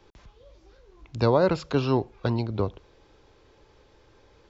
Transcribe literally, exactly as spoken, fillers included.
давай расскажу анекдот